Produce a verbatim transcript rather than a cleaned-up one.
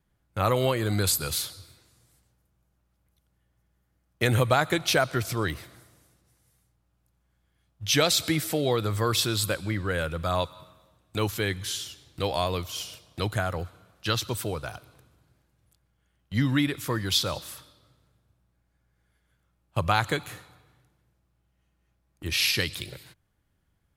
Now, I don't want you to miss this. In Habakkuk chapter three, just before the verses that we read about no figs, no olives, no cattle, just before that, you read it for yourself. Habakkuk is shaking.